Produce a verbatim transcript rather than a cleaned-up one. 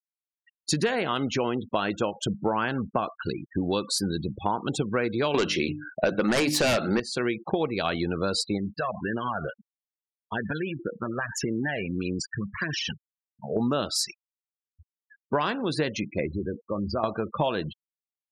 Today I'm joined by Doctor Brian Buckley, who works in the Department of Radiology at the Mater Misericordiae University in Dublin, Ireland. I believe that the Latin name means compassion or mercy. Brian was educated at Gonzaga College